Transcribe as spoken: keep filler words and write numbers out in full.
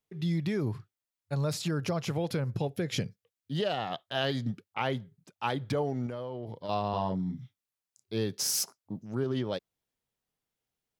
do you do? Unless you're John Travolta in Pulp Fiction. Yeah, I I I don't know. Um, it's really like